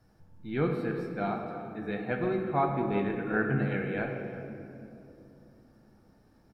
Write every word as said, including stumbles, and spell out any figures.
Josefstadt is a heavily populated urban area.